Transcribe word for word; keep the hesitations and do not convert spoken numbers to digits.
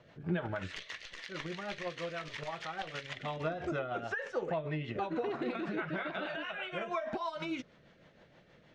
Never mind. Dude, we might as well go down to Block Island and call that uh, Polynesia. Oh, Polynesia. I don't even know where Polynesia